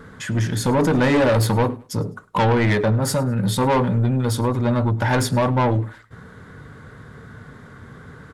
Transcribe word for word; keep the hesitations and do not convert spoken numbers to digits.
مش مش إصابات اللي هي إصابات قوية. كان مثلا إصابة من ضمن الإصابات اللي أنا كنت حارس مرمى